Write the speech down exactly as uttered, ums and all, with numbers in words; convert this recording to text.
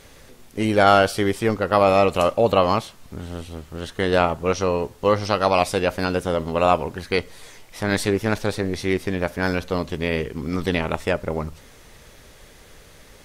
Y la exhibición que acaba de dar otra, otra más. Pues es que ya, por eso por eso se acaba la serie a final de esta temporada, porque es que son exhibiciones tras exhibiciones y al final esto no tiene, no tiene gracia, pero bueno.